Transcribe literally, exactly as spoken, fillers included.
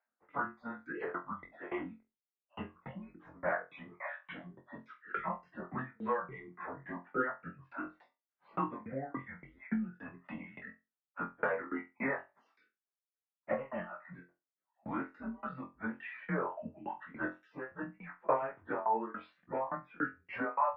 versus the everyday impedes matching engine. It's constantly learning from your preferences, so the more you use Indeed, the better it gets. And listeners of this show will get a seventy-five dollars sponsored job